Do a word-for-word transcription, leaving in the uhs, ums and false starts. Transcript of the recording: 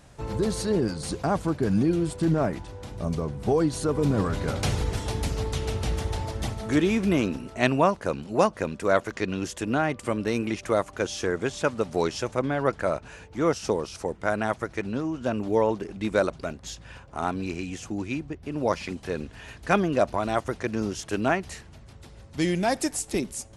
This is Africa News Tonight on the Voice of America. Good evening and welcome. Welcome to Africa News Tonight from the English to Africa service of the Voice of America, your source for Pan-African news and world developments. I'm Yehis Wuhib in Washington. Coming up on Africa News Tonight, the United States